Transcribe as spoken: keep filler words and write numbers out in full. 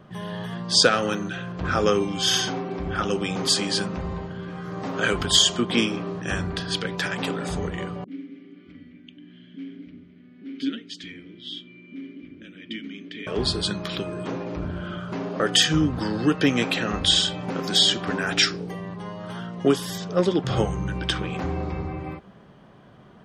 Samhain, Hallows, Halloween season. I hope it's spooky and spectacular for you. Tonight's tales, and I do mean tales as in plural, are two gripping accounts of the supernatural, with a little poem in between.